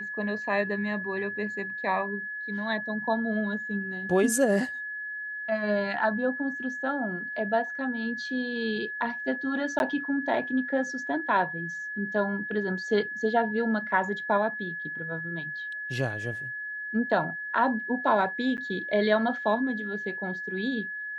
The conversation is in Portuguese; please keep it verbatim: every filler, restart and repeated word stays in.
quando eu saio da minha bolha, eu percebo que é algo que não é tão comum, assim, né? Pois é. É, a bioconstrução é basicamente arquitetura, só que com técnicas sustentáveis. Então, por exemplo, você já viu uma casa de pau a pique, provavelmente? Já, já vi. Então, a, o pau a pique, ele é uma forma de você construir